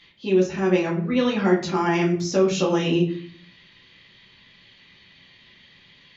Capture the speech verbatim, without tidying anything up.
He was having a really hard time socially.